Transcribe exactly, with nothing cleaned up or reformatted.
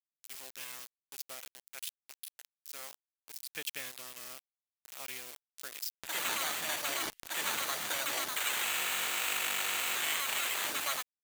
you roll down, it's about it, touch, touch. So this is pitch bend on a audio phrase.